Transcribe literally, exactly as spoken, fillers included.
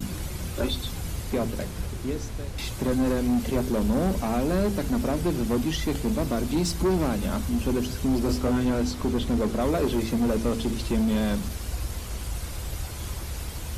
Cześć. Piotrek, jesteś trenerem triatlonu, ale tak naprawdę wywodzisz się chyba bardziej z pływania. Przede wszystkim z doskonalenia skutecznego kraula. Jeżeli się mylę, to oczywiście mnie